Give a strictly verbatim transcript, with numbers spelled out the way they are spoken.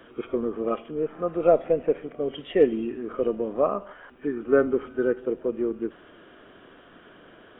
w szkolnym wychowawczym jest no, duża absencja wśród nauczycieli chorobowa. Z tych względów dyrektor podjął decyzję